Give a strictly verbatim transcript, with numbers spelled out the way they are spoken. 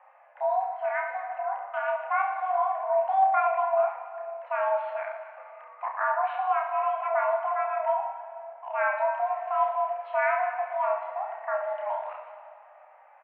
এই চা কিন্তু একবার খেলে ভুলতেই পারবেন না চায়ের স্বাদ। তো অবশ্যই আপনারা এটা বাড়িতে বানাবেন। রাজকীয় স্টাইলের চা রেসিপি আজকে কমপ্লিট হয়ে গেছে।